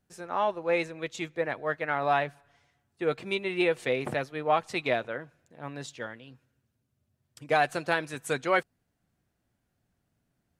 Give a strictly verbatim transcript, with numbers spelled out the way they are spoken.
and all the ways in which you've been at work in our life through a community of faith as we walk together on this journey. God, sometimes it's a joyful